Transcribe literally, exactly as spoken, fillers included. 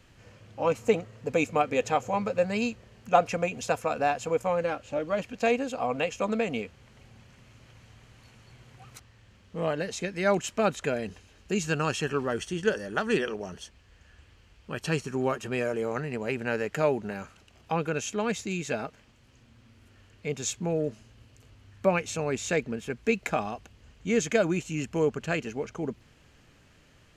I think the beef might be a tough one, but then they eat luncheon meat and stuff like that, so we'll find out. So roast potatoes are next on the menu. Right, let's get the old spuds going. These are the nice little roasties. Look, they're lovely little ones. Well, they tasted all right to me earlier on anyway, even though they're cold now. I'm going to slice these up into small bite-sized segments of big carp. Years ago we used to use boiled potatoes, what's called a